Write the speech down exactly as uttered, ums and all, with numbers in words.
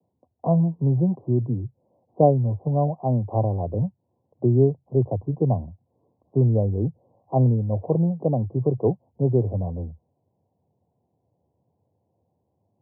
आं मिजिं थियो दि जाय नसुङाव आं भारा लादों बेयो रैखाथि गोनां, जुनियायै आंनि नखरनि गोनांथिफोरखौ नोजोर होनानै।